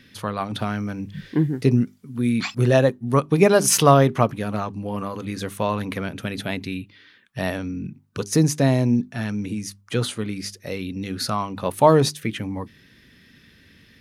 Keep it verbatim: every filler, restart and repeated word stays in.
for a long time, and mm-hmm. didn't we we let it we get let it slide probably on album one. All the Leaves Are Falling came out in twenty twenty, um but since then um he's just released a new song called Forest featuring Morgan